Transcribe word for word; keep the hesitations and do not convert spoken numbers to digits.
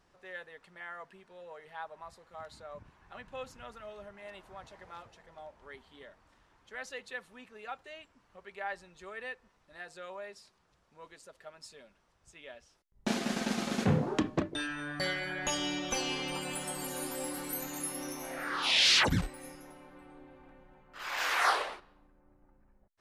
there, they're Camaro people, or you have a muscle car. So I'm be posting those on Ola Hermani. If you want to check them out, check them out right here. It's your S H F weekly update. Hope you guys enjoyed it, and as always, more good stuff coming soon. See you guys.